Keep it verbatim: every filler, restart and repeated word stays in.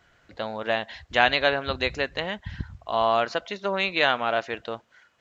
हूँ, जाने का भी हम लोग देख लेते हैं और सब चीज़ तो हो ही गया हमारा फिर तो।